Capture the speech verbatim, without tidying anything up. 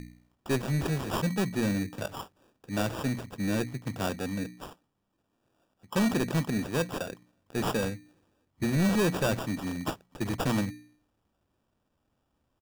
This uses a simple D N A test to match them to genetically compatible dead meats. According to the company's website, they say, it is easier to access genes to determine